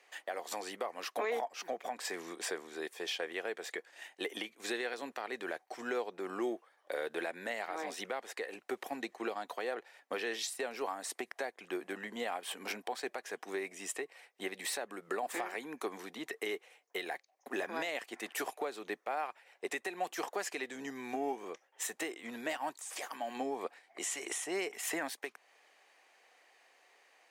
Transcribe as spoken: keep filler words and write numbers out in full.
Et alors Zanzibar, moi je comprends, oui. je comprends que c'est vous, ça vous ait fait chavirer parce que les, les, vous avez raison de parler de la couleur de l'eau euh, de la mer à ouais. Zanzibar parce qu'elle peut prendre des couleurs incroyables. Moi j'ai assisté un jour à un spectacle de, de lumière. Je ne pensais pas que ça pouvait exister. Il y avait du sable blanc farine, mmh. comme vous dites, et, et la, la ouais. mer qui était turquoise au départ était tellement turquoise qu'elle est devenue mauve. C'était une mer entièrement mauve. Et c'est, c'est, c'est un spectacle.